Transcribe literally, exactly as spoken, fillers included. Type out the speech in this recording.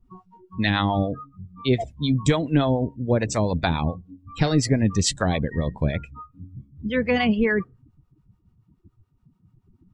Now, if you don't know what it's all about, Kelly's going to describe it real quick. You're going to hear